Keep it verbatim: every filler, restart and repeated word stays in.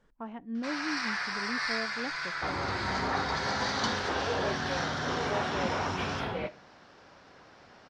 I had no reason to believe her of left us.